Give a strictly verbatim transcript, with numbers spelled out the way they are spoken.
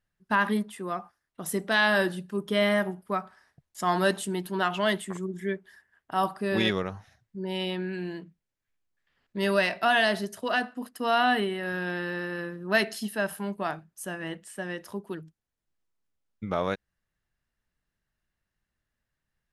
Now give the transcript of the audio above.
pari, tu vois. Genre, c'est pas euh, du poker ou quoi. C'est en mode, tu mets ton argent et tu joues le jeu. Alors Oui, que, voilà. mais, hum, mais ouais, oh là là, j'ai trop hâte pour toi et euh, ouais, kiffe à fond, quoi. Ça va être, ça va être trop cool. Bah ouais.